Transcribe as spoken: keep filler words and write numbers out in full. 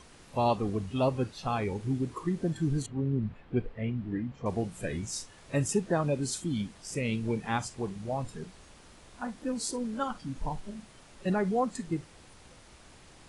Father would love a child who would creep into his room with angry, troubled face and sit down at his feet, saying when asked what he wanted, "I feel so naughty, Papa, and I want to get